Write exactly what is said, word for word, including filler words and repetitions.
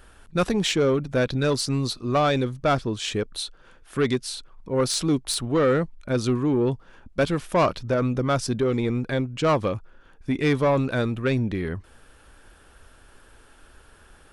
Nothing showed that Nelson's line of battleships, frigates, or sloops were, as a rule, better fought than the Macedonian and Java, the Avon and Reindeer.